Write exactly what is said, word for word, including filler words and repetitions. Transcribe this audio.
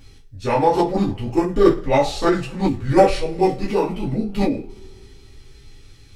জামা কাপড়ের দোকানটায় প্লাস সাইজ গুলো বিরাট সম্মান দেখে আমি তো মুগ্ধ।